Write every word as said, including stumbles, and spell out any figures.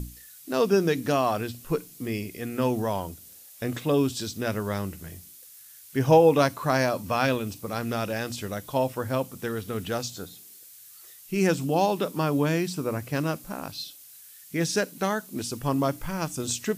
Know then that God has put me in no wrong, and closed his net around me. Behold, I cry out violence, but I am not answered. I call for help, but there is no justice. He has walled up my way so that I cannot pass. He has set darkness upon my path and stripped